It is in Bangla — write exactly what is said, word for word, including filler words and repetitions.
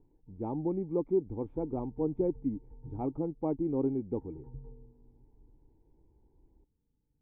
জামবনি ব্লকের ধরসা গ্রাম পঞ্চায়েতটি ঝাড়খণ্ড পার্টি নরেনের দখলে।